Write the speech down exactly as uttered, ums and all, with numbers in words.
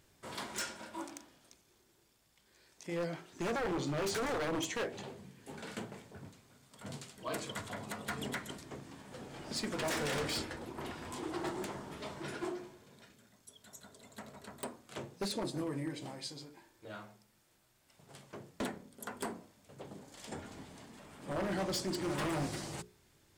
Yeah, the other one was nice. Oh, I almost tripped. Lights are falling out. Let's see if the battery works. This one's nowhere near as nice, is it? No. I wonder how this thing's going to run.